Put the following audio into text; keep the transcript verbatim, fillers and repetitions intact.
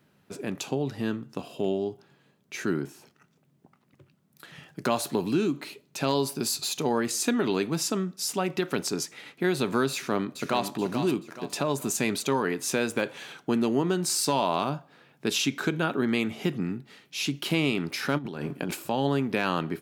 and told him the whole truth. The Gospel of Luke tells this story similarly with some slight differences. Here's a verse from the Gospel of Luke that tells the same story. It says that when the woman saw that she could not remain hidden, she came trembling and falling down before